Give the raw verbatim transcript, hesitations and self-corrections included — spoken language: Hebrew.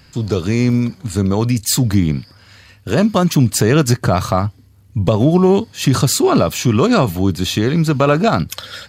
סודרים ומאוד ייצוגיים. רמברנדט שהוא מצייר את זה ככה, ברור לו שיחסו עליו, שהוא לא יאהבו את זה, שיהיה עם זה בלגן.